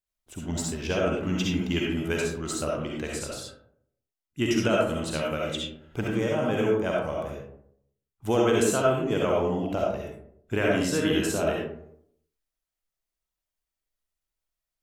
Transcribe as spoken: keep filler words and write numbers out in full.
sub un stejar într-un cimitir din vestul statului Texas. E ciudat că nu se află aici, pentru că era mereu pe aproape. Vorbele sale nu erau o noutate. Realizările sale